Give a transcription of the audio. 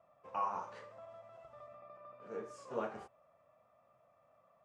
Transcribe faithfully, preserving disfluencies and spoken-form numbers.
arc. It's like a